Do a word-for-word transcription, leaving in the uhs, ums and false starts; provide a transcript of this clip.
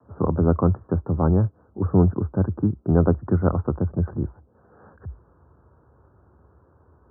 aby zakończyć testowanie, usunąć usterki i nadać grze ostateczny szlif.